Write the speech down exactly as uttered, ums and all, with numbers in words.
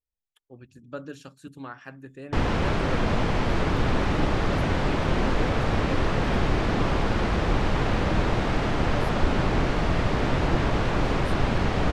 وبتتبدل شخصيته مع حد تاني.